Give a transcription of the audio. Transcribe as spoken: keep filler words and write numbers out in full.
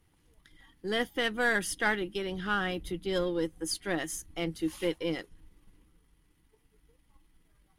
Lefevre started getting high to deal with the stress and to fit in.